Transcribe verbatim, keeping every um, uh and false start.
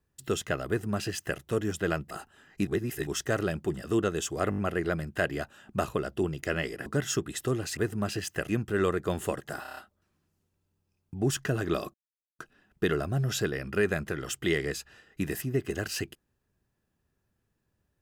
Estos cada vez más estertóreos de Lanta, y B dice buscar la empuñadura de su arma reglamentaria bajo la túnica negra. Tocar su pistola cada vez más ester siempre lo reconforta. Busca la Glock, pero la mano se le enreda entre los pliegues y decide quedarse quieto.